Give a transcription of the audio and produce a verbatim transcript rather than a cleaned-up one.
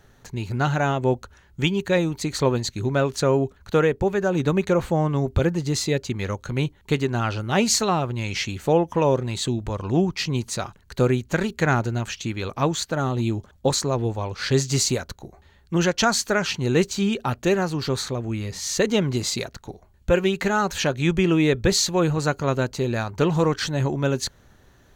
nahrávok vynikajúcich slovenských umelcov, ktoré povedali do mikrofónu pred desiatimi rokmi, keď náš najslávnejší folklórny súbor Lúčnica, ktorý trikrát navštívil Austráliu, oslavoval šesťdesiatku. Nuža čas strašne letí a teraz už oslavuje sedemdesiatku. Prvýkrát však jubiluje bez svojho zakladateľa, dlhoročného umeleckého